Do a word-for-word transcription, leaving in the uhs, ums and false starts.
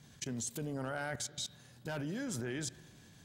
spinning on our axis. Now to use these,